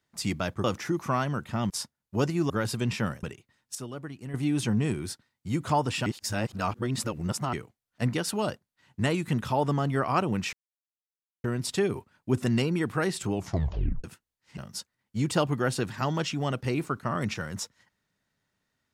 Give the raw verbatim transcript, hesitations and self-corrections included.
To you by of true crime or comedy. Whether you love aggressive insurance, celebrity interviews, or news, you call the shots. And guess what? Now you can call them on your auto insurance too with the Name Your Price tool from Progressive. You tell Progressive how much you want to pay for car insurance,